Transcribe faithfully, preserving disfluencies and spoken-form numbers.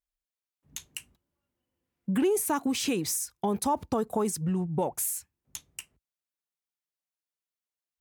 Green circle shapes on top turquoise blue box.